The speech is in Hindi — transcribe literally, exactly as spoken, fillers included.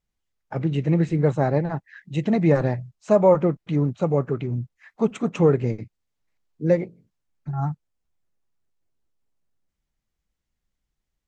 अभी जितने भी सिंगर्स आ रहे हैं ना, जितने भी आ रहे हैं, सब ऑटो ट्यून, सब ऑटो ट्यून, कुछ कुछ छोड़ के। लेकिन हाँ,